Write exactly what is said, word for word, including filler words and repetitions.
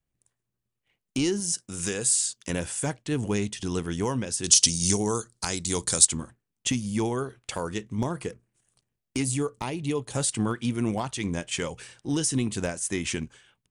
Is this an effective way to deliver your message to your ideal customer, to your target market? Is your ideal customer even watching that show, listening to that station,